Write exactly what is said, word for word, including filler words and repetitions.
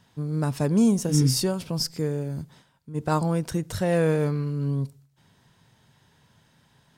ma famille, ça c'est mmh. sûr. Je pense que mes parents étaient très... Euh,